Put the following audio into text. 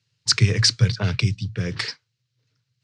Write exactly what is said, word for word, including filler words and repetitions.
expert a nějaký týpek